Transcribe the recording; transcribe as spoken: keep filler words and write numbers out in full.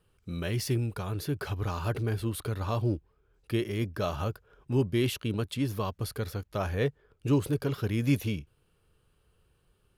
میں اس امکان سے گھبراہٹ محسوس کر رہا ہوں کہ ایک گاہک وہ بیش قیمت چیز واپس کر سکتا ہے جو اس نے کل خریدی تھی۔